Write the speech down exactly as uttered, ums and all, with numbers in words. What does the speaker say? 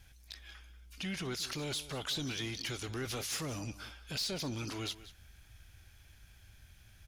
Due to its close proximity to the River Frome, a settlement was